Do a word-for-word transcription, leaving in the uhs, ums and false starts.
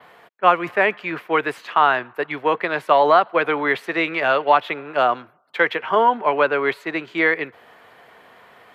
God, we thank you for this time that you've woken us all up, whether we're sitting uh, watching um, church at home or whether we're sitting here in